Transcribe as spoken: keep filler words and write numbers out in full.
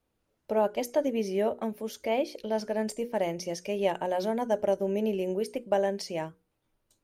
Però aquesta divisió enfosqueix les grans diferències que hi ha a la zona de predomini lingüístic valencià.